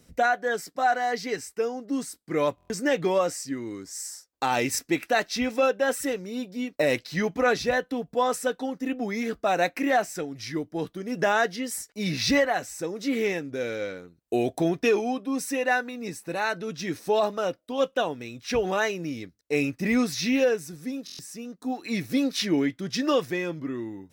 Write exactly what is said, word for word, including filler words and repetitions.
voltadas para a gestão dos próprios negócios. A expectativa da CEMIG é que o projeto possa contribuir para a criação de oportunidades e geração de renda. O conteúdo será ministrado de forma totalmente online entre os dias vinte e cinco e vinte e oito de novembro.